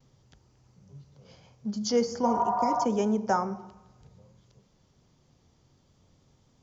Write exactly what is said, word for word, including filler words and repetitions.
диджей слон и катя я не дам